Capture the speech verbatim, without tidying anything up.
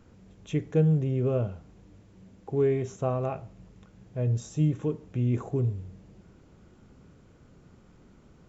Chicken Liver Kueh Salat and seafood bee hoon